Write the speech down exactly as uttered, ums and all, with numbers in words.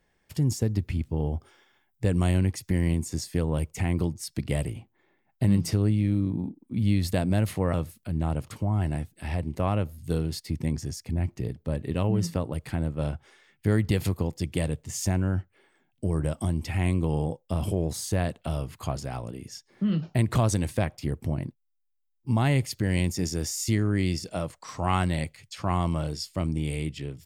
I've often said to people that my own experiences feel like tangled spaghetti. And until you use that metaphor of a knot of twine, I, I hadn't thought of those two things as connected, but it always mm-hmm. felt like kind of a very difficult to get at the center or to untangle a whole set of causalities mm. and cause and effect, to your point. My experience is a series of chronic traumas from the age of